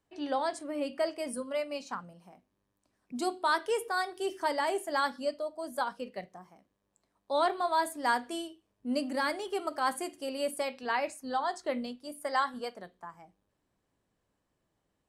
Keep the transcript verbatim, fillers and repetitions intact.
Launch vehicle के जुमरे में शामिल है, जो पाकिस्तान की खलाई सलाहियतों को जाहिर करता है और मवासिलाती निगरानी के मकासद के लिए सैटेलाइट्स लॉन्च करने की सलाहियत रखता है।